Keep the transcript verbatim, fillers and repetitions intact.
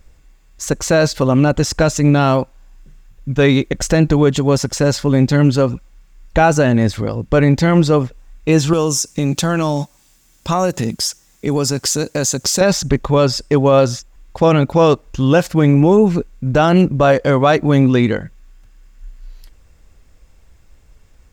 successful. I'm not discussing now the extent to which it was successful in terms of Gaza and Israel, but in terms of Israel's internal politics, it was a, a success because it was, quote unquote, left-wing move done by a right-wing leader.